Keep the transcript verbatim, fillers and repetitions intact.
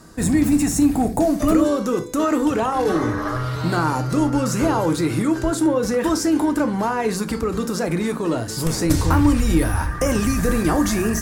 dois mil e vinte e cinco com Produtor Rural. Na Adubos Real de Rio Posmoser, você encontra mais do que produtos agrícolas. Você encontra... A Mania é líder em audiência